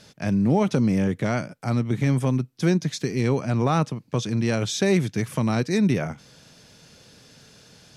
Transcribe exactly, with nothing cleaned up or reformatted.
En Noord-Amerika aan het begin van de twintigste eeuw en later pas in de jaren zeventig vanuit India.